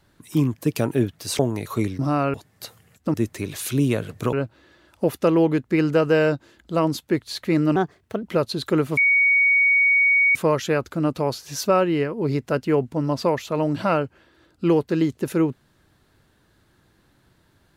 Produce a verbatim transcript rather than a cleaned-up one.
inte kan utesånga skyldighet det till fler brott. Ofta lågutbildade landsbygdskvinnorna plötsligt skulle få för sig att kunna ta sig till Sverige och hitta ett jobb på en massagesalong här låter lite för